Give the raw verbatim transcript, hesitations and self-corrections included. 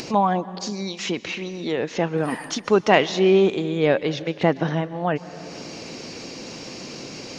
vraiment un kiff et puis euh, faire le, un petit potager et, euh, et je m'éclate vraiment.